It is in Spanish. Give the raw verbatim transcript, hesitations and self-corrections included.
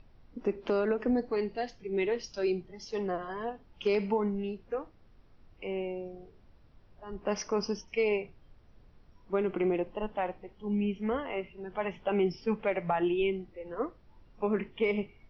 De todo lo que me cuentas, primero estoy impresionada, qué bonito, eh, tantas cosas que, bueno, primero tratarte tú misma, eso me parece también súper valiente, ¿no? Porque